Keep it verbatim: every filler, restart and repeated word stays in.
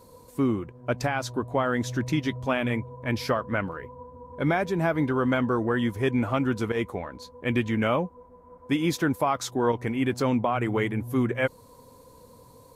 Food, a task requiring strategic planning and sharp memory. Imagine having to remember where you've hidden hundreds of acorns, and did you know? The eastern fox squirrel can eat its own body weight in food every